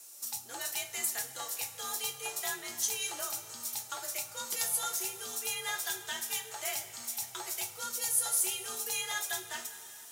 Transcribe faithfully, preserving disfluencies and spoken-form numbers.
No me aprietes tanto que toditita me enchilo, aunque te confieso si no hubiera tanta gente, aunque te confieso si no hubiera tanta